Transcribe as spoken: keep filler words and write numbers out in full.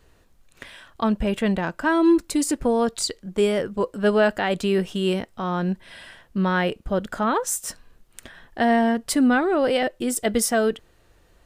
on patreon dot com to support the the work I do here on my podcast. Uh, tomorrow is episode